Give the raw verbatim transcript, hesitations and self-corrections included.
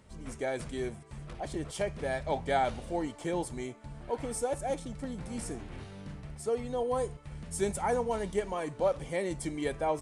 These guys give... I should check that. Oh god, before he kills me. Okay, so that's actually pretty decent. So you know what? Since I don't want to get my butt handed to me a thousand